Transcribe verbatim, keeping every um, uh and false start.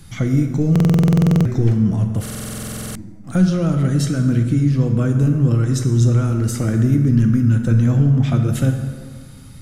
أحييكم عطف. أجرى الرئيس الأمريكي جو بايدن ورئيس الوزراء الإسرائيلي بنيامين نتنياهو محادثات